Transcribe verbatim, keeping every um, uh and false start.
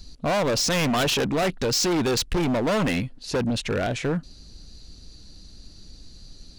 "All the same, I should like to see this P. Maloney," said Mister Asher.